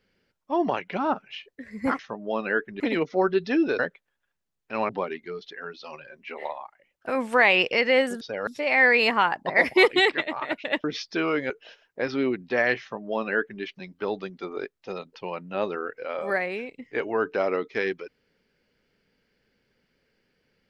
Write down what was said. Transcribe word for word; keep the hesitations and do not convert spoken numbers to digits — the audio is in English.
Oh my gosh. Not from one air conditioner. Can you afford to do this, Eric? And my buddy goes to Arizona in July. Oh, right. It is very hot there. Oh my gosh. We're stewing it as we would dash from one air conditioning building to the to, to another. Uh, right. It worked out okay, but